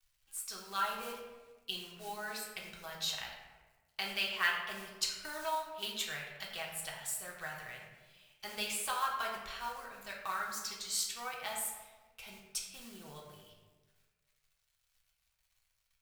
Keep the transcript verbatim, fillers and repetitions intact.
It's delighted in wars and bloodshed, and they had an eternal hatred against us, their brethren, and they sought by the power of their arms to destroy us continually.